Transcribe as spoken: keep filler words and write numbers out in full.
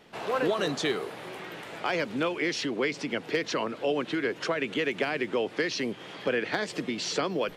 One and two. I have no issue wasting a pitch on oh and two to try to get a guy to go fishing, but it has to be somewhat